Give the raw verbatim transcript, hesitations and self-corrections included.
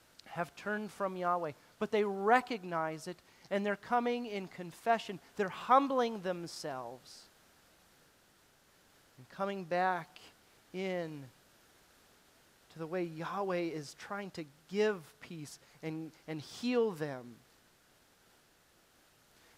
have turned from Yahweh, but they recognize it, and they're coming in confession. They're humbling themselves and coming back in to the way Yahweh is trying to give peace and, and heal them.